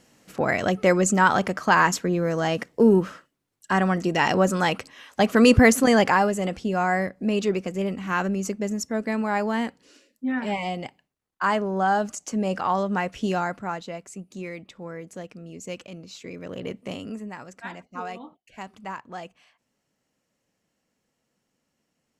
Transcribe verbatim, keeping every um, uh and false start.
for it. Like there was not like a class where you were like, ooh, I don't want to do that. It wasn't like, like for me personally, like I was in a P R major because they didn't have a music business program where I went. Yeah. And I loved to make all of my P R projects geared towards like music industry related things. And that was kind That's of how cool. I kept that like